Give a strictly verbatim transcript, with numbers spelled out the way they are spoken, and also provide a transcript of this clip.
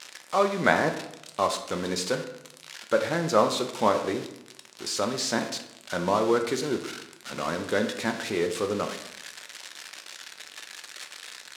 "Are you mad?" asked the minister. But Hans answered quietly, "The sun is set and my work is over, and I am going to camp here for the night."